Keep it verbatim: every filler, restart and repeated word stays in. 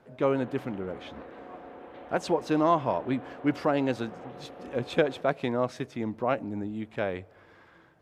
go in a different direction. That's what's in our heart. We, we're praying as a, a church back in our city in Brighton in the U K